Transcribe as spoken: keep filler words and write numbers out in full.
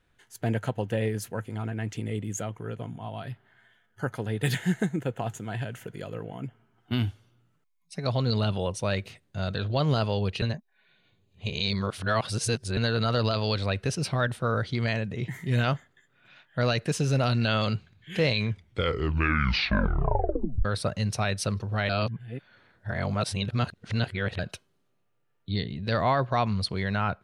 spend a couple days working on a nineteen eighties algorithm while I percolated the thoughts in my head for the other one. Mm. It's like a whole new level. It's like uh, there's one level which in hey, neurophysicists, and there's another level which is like, this is hard for humanity, you know, or like this is an unknown thing. That is or so inside some proprietary. Right. Or I almost need to. There are problems where you're not